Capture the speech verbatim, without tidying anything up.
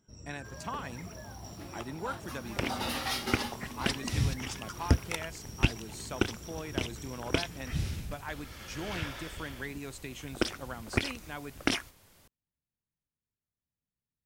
And at the time, I didn't work for W B C. I was doing my podcast, I was self-employed, I was doing all that, and but I would join different radio stations around the state, and I would